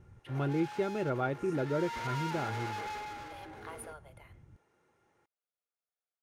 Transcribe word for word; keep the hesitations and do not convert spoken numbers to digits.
Malaysia में रवायती लॻड़ ठाहींदा आहिनि।